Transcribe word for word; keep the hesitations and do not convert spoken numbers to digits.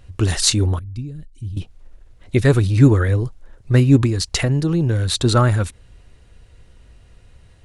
Bless you, my dear E. If ever you are ill, may you be as tenderly nursed as I have